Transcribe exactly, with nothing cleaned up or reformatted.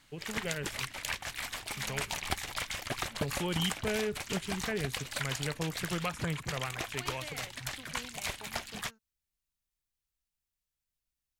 outro lugar, assim. Então, então Floripa eu, eu te indicaria. Mas você já falou que você foi bastante pra lá, né? Que você pois gosta é, bastante.